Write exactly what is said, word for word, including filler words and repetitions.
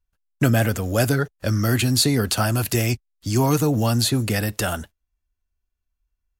No matter the weather, emergency, or time of day, you're the ones who get it done.